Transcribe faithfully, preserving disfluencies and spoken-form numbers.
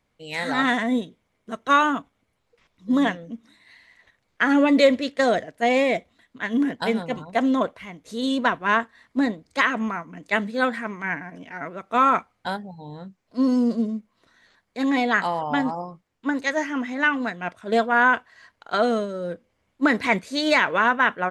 อย่างเงี้ใชยเหรอ่แล้วก็เหมือนอือหืออ่าวันเดือนปีเกิดอะเจ้มันเหมือนเป็นอ่าฮะกำกำหนดแผนที่แบบว่าเหมือนกรรมอะเหมือนกรรมที่เราทำมาอย่างเงี้ยแล้วก็อ่าฮะอืมอืมยังไงล่ะอ๋อมันมันก็จะทำให้เราเหมือนแบบเขาเรียกว่าเออเหมือนแผนที่อะว่าแบบเรา